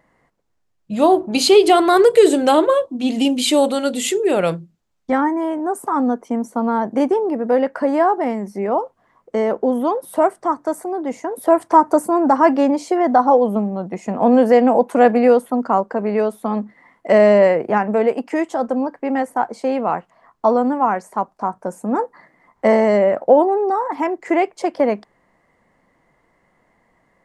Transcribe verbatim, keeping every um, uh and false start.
Yok, bir şey canlandı gözümde ama bildiğim bir şey olduğunu düşünmüyorum. Yani nasıl anlatayım sana? Dediğim gibi böyle kayığa benziyor. Ee, uzun sörf tahtasını düşün. Sörf tahtasının daha genişi ve daha uzunluğu düşün. Onun üzerine oturabiliyorsun, kalkabiliyorsun. Ee, yani böyle iki üç adımlık bir mesa şeyi var. Alanı var sap tahtasının. Ee, onunla hem kürek çekerek